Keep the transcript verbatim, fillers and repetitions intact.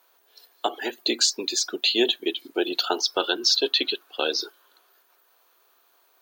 Am heftigsten diskutiert wird über die Transparenz der Ticketpreise.